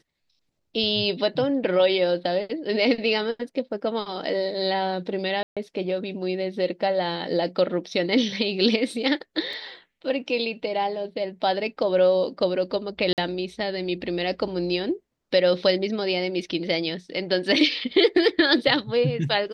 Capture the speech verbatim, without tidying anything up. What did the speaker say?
Y fue todo un rollo, ¿sabes? Digamos que fue como la primera vez que yo vi muy de cerca la, la corrupción en la iglesia, porque literal, o sea, el padre cobró, cobró como que la misa de mi primera comunión, pero fue el mismo día de mis quince años. Entonces, o sea, fue, fue algo